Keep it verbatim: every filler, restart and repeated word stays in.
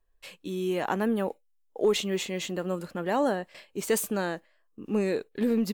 И она меня очень-очень-очень давно вдохновляла. Естественно, мы любим